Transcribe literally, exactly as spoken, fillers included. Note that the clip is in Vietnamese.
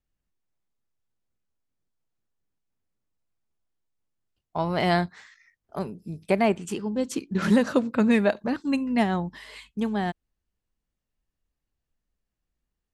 Ồ vậy à? Ờ, cái này thì chị không biết, chị đúng là không có người bạn Bắc Ninh nào, nhưng mà